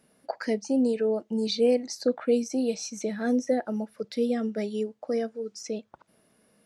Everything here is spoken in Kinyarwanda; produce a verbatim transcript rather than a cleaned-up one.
Ku kabyiniro Nigel So Crazy yashyize hanze amafoto ye yambaye uko yavutse.